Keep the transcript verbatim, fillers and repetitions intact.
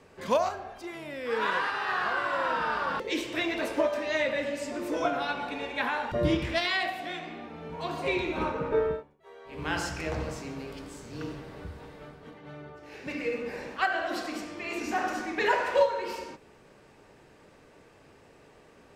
Conti! Ich bringe das Porträt, welches Sie befohlen haben, gnädiger Herr. Die Gräfin Orsina. Die Maske muss sie nicht sehen. Mit dem allerlustigsten Wesen sagt es wie melancholisch.